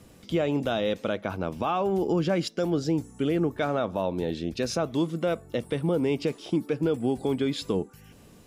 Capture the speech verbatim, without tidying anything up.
que ainda é pré-carnaval ou já estamos em pleno carnaval, minha gente? Essa dúvida é permanente aqui em Pernambuco, onde eu estou.